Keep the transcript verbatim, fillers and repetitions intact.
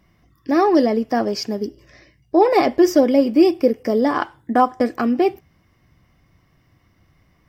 நான் உங்கள் லலிதா வைஷ்ணவி. போன எபிசோடில் இதய கிறுக்கல்ல டாக்டர் அம்பேத்